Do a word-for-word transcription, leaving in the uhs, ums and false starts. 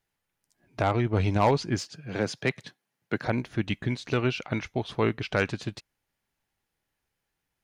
Darüber hinaus ist "Respekt" bekannt für die künstlerisch anspruchsvoll gestaltete